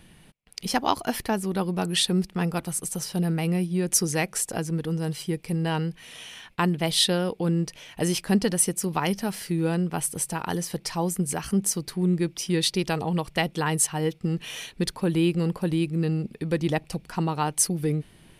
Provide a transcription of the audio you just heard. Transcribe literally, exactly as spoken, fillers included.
Ich habe auch öfter so darüber geschimpft, mein Gott, was ist das für eine Menge hier zu sechst, also mit unseren vier Kindern an Wäsche. Und also ich könnte das jetzt so weiterführen, was es da alles für tausend Sachen zu tun gibt. Hier steht dann auch noch Deadlines halten, mit Kollegen und Kolleginnen über die Laptop-Kamera zuwinken.